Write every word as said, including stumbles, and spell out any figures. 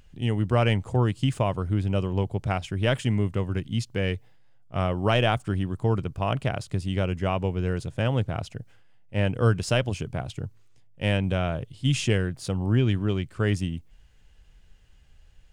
you know, we brought in Corey Kefauver, who's another local pastor. He actually moved over to East Bay uh, right after he recorded the podcast because he got a job over there as a family pastor and or a discipleship pastor. And uh, he shared some really, really crazy